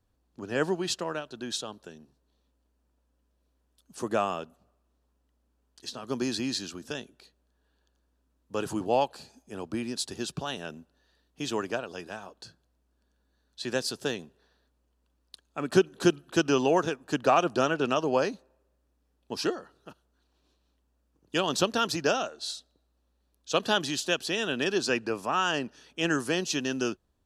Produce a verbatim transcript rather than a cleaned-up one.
Whenever we start out to do something for God, it's not going to be as easy as we think. But if we walk in obedience to his plan, he's already got it laid out. See, that's the thing. I mean, could could could the Lord have, could God have done it another way? Well, sure. You know, and sometimes he does. Sometimes he steps in and it is a divine intervention in the